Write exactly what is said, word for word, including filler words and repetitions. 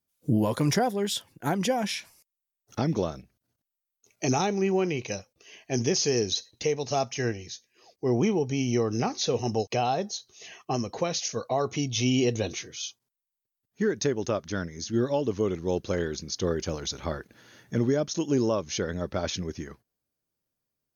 Welcome, travelers. I'm Josh. I'm Glenn. And I'm Lee Wanika. And this is Tabletop Journeys, where we will be your not-so-humble guides on the quest for R P G adventures. Here at Tabletop Journeys, we are all devoted role players and storytellers at heart, and we absolutely love sharing our passion with you.